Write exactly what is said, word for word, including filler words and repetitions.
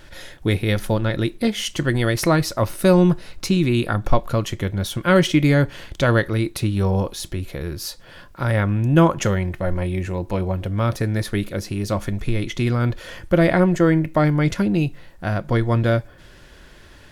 We're here fortnightly-ish to bring you a slice of film, T V and pop culture goodness from our studio directly to your speakers. I am not joined by my usual boy wonder Martin this week as he is off in PhD land, but I am joined by my tiny uh, boy wonder